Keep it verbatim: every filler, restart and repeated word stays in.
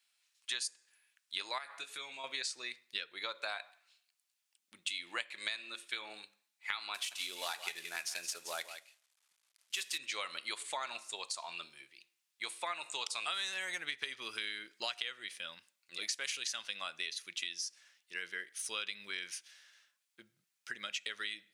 just, you like the film, obviously. Yep. We got that. Do you recommend the film? How much do you like it in that sense of like, just enjoyment? Your final thoughts on the movie. Your final thoughts on the I mean, there are going to be people who like every film, yeah. especially something like this, which is, you know, very flirting with pretty much every